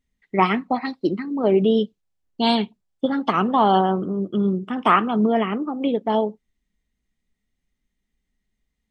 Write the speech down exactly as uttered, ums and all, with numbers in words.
Ráng qua tháng chín tháng mười rồi đi nha, chứ tháng tám là ừ, ừ, tháng tám là mưa lắm không đi được đâu.